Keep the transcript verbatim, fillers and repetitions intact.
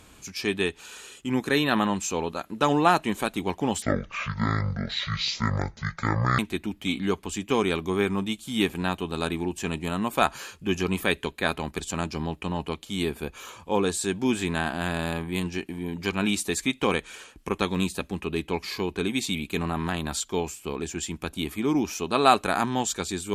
succede in Ucraina, ma non solo. Da, da un lato, infatti, qualcuno sta uccidendo sistematicamente tutti gli oppositori al governo di Kiev, nato dalla rivoluzione di un anno fa. Due giorni fa è toccato a un personaggio molto noto a Kiev, Oles Buzina, eh, giornalista e scrittore, protagonista appunto dei talk show televisivi, che non ha mai nascosto le sue simpatie filorusso. Dall'altra, a Mosca si è svolto